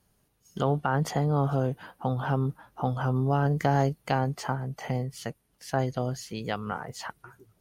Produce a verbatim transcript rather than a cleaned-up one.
老闆請我去紅磡紅磡灣街間餐廳食西多士飲奶茶